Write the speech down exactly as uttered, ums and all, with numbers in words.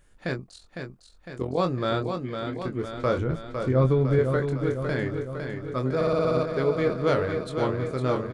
Hence, hence, hence, the one man, one man, affected with pleasure, the other will be affected with pain, and uh, they will be at variance one with another.